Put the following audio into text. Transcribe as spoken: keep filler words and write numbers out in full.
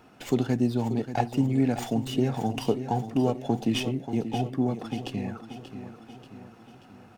Il faudrait désormais atténuer la frontière entre emploi protégé et emploi précaire.